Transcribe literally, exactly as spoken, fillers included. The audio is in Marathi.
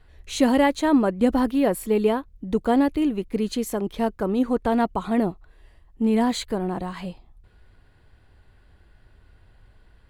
शहराच्या मध्यभागी असलेल्या दुकानातील विक्रीची संख्या कमी होताना पाहणं निराश करणारं आहे.